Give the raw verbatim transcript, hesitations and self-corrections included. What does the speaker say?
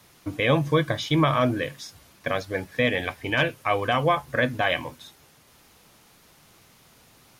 Campeón fue Kashima Antlers, tras vencer en la final a Urawa Red Diamonds.